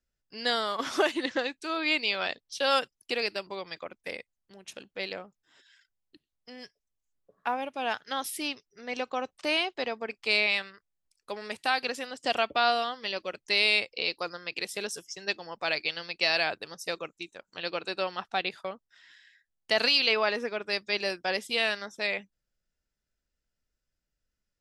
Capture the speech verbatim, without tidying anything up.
No, bueno, estuvo bien igual. Yo creo que tampoco me corté mucho el pelo. Mm, A ver, para. No, sí, me lo corté, pero porque mm, como me estaba creciendo este rapado, me lo corté eh, cuando me creció lo suficiente como para que no me quedara demasiado cortito. Me lo corté todo más parejo. Terrible igual ese corte de pelo, parecía, no sé.